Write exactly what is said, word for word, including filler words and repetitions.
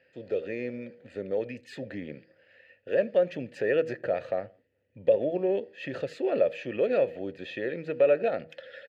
מסודרים ומאוד ייצוגיים. רמברנדט, שהוא מצייר את זה ככה, ברור לו שיחסו עליו, שהוא לא יאהבו את זה, שיהיה עם זה בלגן.